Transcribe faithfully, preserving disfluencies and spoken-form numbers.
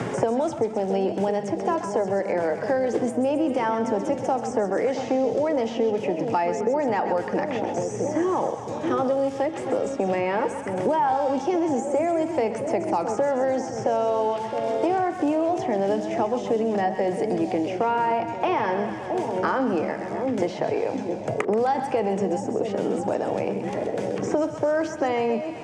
So most frequently, when a TikTok server error occurs, this may be down to a TikTok server issue or an issue with your device or network connections. So, how do we fix this, you may ask? Well, we can't necessarily fix TikTok servers, so there are a few alternative troubleshooting methods you can try, and I'm here to show you. Let's get into the solutions, why don't we? So the first thing